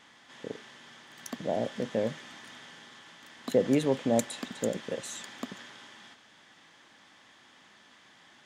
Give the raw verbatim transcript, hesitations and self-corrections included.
that right there. So yeah, these will connect to like this.